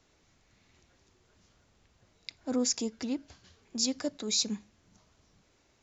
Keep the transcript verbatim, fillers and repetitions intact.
русский клип дико тусим